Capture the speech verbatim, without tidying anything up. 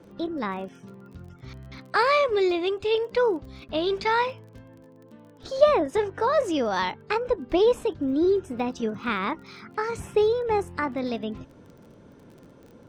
in life. I am a living thing too, ain't I? Yes, of course you are. And the basic needs that you have are same as other living things.